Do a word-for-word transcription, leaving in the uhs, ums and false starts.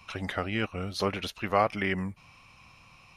Karriere sollte das Privatleben